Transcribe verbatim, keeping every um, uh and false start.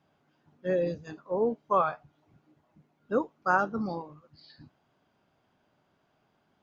There is an old fort built by the Moors.